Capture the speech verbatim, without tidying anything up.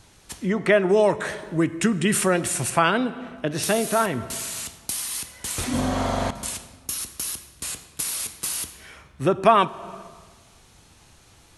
You can work with two different fans at the same time. The pump